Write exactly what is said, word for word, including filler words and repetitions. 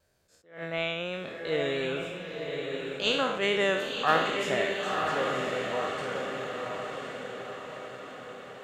Their name is Innovative Architects.